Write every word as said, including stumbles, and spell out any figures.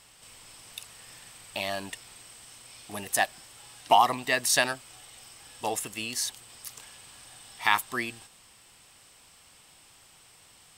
And when it's at bottom dead center, both of these, half-breed,